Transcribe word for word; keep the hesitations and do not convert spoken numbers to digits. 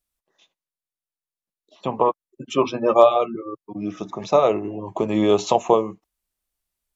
Si on parle de culture générale euh, ou des choses comme ça, on connaît euh, cent fois.